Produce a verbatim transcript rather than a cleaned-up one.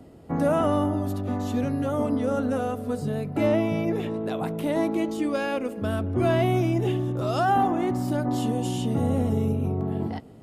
Should've known your love was a game. Now I can't get you out of my brain. Oh, it's such a shame.